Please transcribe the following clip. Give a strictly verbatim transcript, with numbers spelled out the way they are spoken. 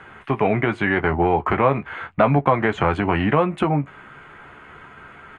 또 옮겨지게 되고 그런 남북관계 좋아지고 이런 좀